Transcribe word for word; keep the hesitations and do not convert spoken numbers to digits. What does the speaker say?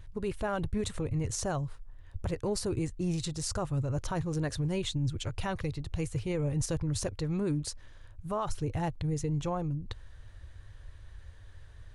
will be found beautiful in itself, but it also is easy to discover that the titles and explanations, which are calculated to place the hero in certain receptive moods, vastly add to his enjoyment.